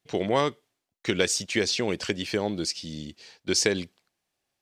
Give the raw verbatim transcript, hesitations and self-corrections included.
pour moi que la situation est très différente de, ce qui, de celle